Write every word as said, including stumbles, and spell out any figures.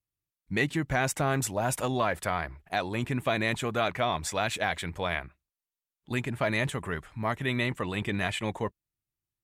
Make your pastimes last a lifetime at lincolnfinancial.com slash action plan. Lincoln Financial Group, marketing name for Lincoln National Corporation.